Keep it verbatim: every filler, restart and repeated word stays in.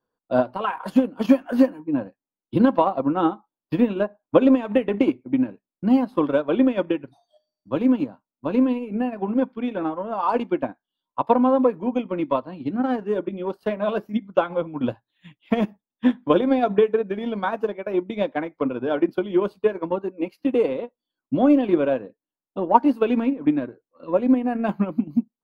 தலா அஸ்வின் அஸ்வின் அஸ்வின் அப்படின்னாரு. என்னப்பா அப்படின்னா திடீர்னு இல்ல வலிமை அப்டேட் எப்படி அப்படின்னாரு. என்னையா சொல்ற வலிமை அப்டேட்? வலிமையா? வலிமை என்ன எனக்கு ஒண்ணுமே புரியல. நான் ரொம்ப ஆடி போயிட்டேன். அப்புறமா தான் போய் கூகுள் பண்ணி பார்த்தேன். என்னடா இது அப்படின்னு யோசிச்சா என்னால சிரிப்பு தாங்கவே முடியல. வலிமை அப்டேட் திடீர்னு மேட்ச்ல கேட்டா எப்படிங்க கனெக்ட் பண்றது அப்படின்னு சொல்லி யோசிச்சுட்டே இருக்கும்போது நெக்ஸ்ட் டே மோயின் அலி வராரு. வாட் இஸ் வலிமை அப்படின்னாரு. வலிமைனா என்ன?